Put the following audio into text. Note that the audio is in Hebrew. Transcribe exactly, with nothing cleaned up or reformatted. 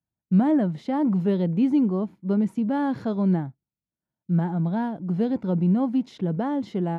מה לבשה גברת דיזינגוף במסיבה האחרונה? מה אמרה גברת רבינוביץ' לבעל שלה